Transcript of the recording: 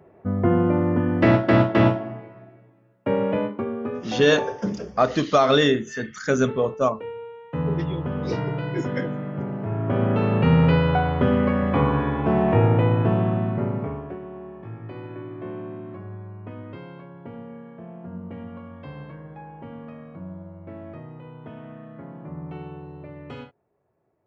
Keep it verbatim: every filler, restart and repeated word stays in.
J'ai à te parler, c'est très important.